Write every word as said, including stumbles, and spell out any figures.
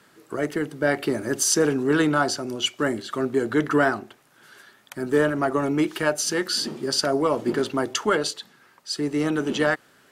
right there at the back end. It's sitting really nice on those springs. It's going to be a good ground. And then am I going to meet cat six? Yes, I will, because my twist, see the end of the jack?